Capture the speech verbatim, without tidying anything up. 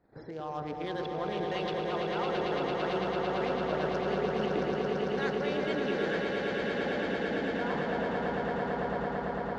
See all of you here this morning. Thanks for coming out. It's going to rain, it's going to rain, but it's going to be easy. It's not raining in here.